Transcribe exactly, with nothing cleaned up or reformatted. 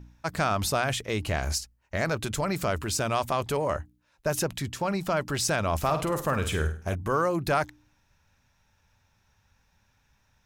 dot com slash ACAST and up to twenty-five percent off outdoor. That's up to twenty-five percent off outdoor furniture at burrow dot com.